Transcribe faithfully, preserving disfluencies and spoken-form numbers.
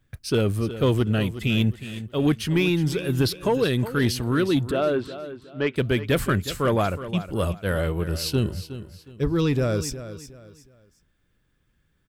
of COVID nineteen, which means this COLA increase really does make a big difference for a lot of people out there, I would assume. It really does.